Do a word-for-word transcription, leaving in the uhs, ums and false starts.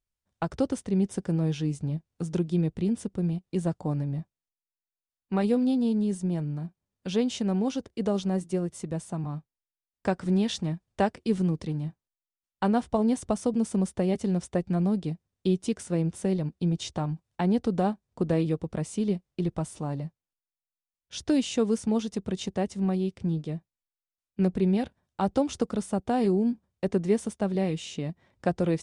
А кто-то стремится к иной жизни, с другими принципами и законами. Мое мнение неизменно. Женщина может и должна сделать себя сама. Как внешне, так и внутренне. Она вполне способна самостоятельно встать на ноги и идти к своим целям и мечтам, а не туда, куда ее попросили или послали. Что еще вы сможете прочитать в моей книге? Например, о том, что красота и ум – это две составляющие, которые